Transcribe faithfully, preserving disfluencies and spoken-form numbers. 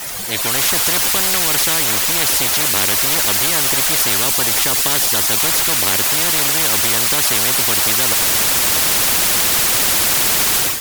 एकोणीसशे त्रेपन्न वर्षा U P S सीची भारतीय अभियांत्रिकी सेवा परीक्षा पास जातकच तो भारतीय रेल्वे अभियंता सेवेत भरती झाला.